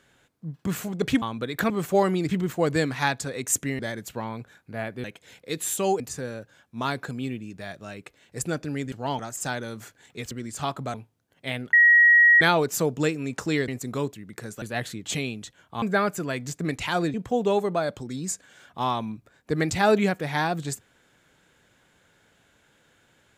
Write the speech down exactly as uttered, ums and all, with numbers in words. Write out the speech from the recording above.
before the people, um, but it comes before me. The people before them had to experience that it's wrong. That like it's so into my community that like it's nothing really wrong outside of it to really talk about. And now it's so blatantly clear to go through because like, there's actually a change. Um, down to like just the mentality. You pulled over by a police. Um, the mentality you have to have is just